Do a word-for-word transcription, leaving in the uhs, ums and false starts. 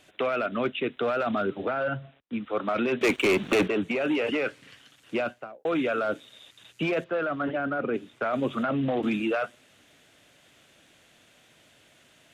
toda la noche, toda la madrugada, informarles de que desde el día de ayer y hasta hoy a las siete de la mañana registrábamos una movilidad